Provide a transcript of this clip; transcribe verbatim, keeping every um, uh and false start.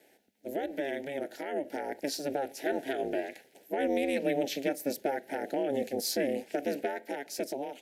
The red bag being a Chiropack, this is about a ten pound bag. Right immediately when she gets this backpack on, you can see that this backpack sits a lot